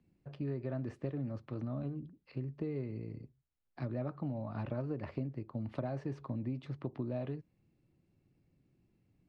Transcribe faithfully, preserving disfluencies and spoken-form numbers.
aquí de grandes términos, pues, ¿no? Él, él te hablaba como a ras de la gente, con frases, con dichos populares